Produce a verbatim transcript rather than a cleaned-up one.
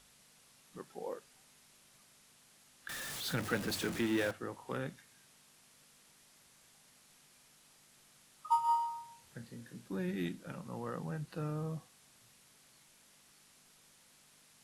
report. Just going to print this to a P D F real quick. Printing complete. I don't know where it went though.